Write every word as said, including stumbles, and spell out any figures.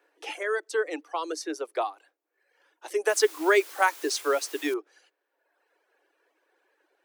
character and promises of God. I think that's a great practice for us to do.